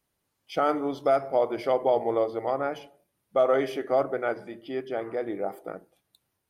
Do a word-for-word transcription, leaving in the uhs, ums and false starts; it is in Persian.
چند روز بعد پادشاه با ملازمانش برای شکار به نزدیکی جنگلی رفتند.